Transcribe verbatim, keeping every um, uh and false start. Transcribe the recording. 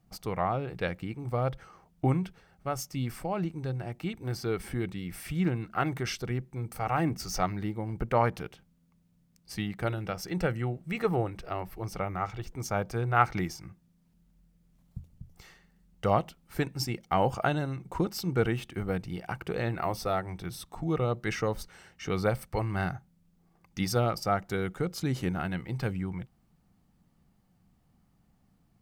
Pastoral der Gegenwart und was die vorliegenden Ergebnisse für die vielen angestrebten Pfarreienzusammenlegungen bedeutet. Sie können das Interview wie gewohnt auf unserer Nachrichtenseite nachlesen. Dort finden Sie auch einen kurzen Bericht über die aktuellen Aussagen des Churer Bischofs Joseph Bonmain. Dieser sagte kürzlich in einem Interview mit